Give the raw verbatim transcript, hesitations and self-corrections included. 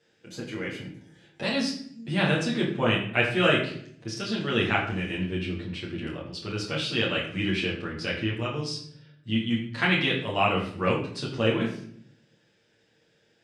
situation. That is, yeah, that's a good point. I feel like this doesn't really happen at individual contributor levels, but especially at like leadership or executive levels, you you kind of get a lot of rope to play with.